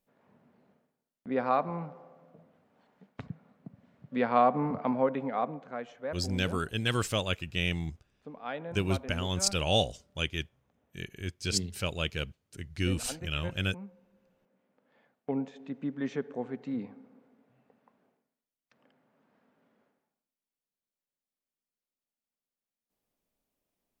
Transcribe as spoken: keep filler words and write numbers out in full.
Wir haben wir haben am heutigen Abend drei Schwerpunkte. It was never it never felt like a game that was balanced at all. Like it it just mhm. felt like a, a goof, you know. And it, und die biblische Prophetie.